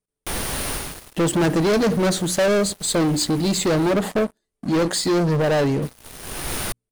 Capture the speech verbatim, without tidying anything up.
Los materiales más usados son silicio amorfo y óxidos de vanadio.